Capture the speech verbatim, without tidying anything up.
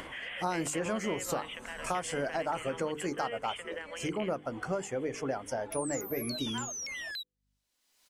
按学生数算，它是爱达荷州最大的大学，提供的本科学位数量在州内位于第一。